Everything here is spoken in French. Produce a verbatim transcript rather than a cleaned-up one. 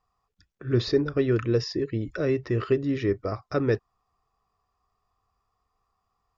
Le scénario de la série a été rédigé par Ahmet.